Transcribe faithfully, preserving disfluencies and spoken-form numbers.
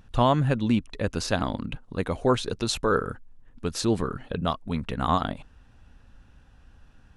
Tom had leaped at the sound, like a horse at the spur, but Silver had not winked an eye.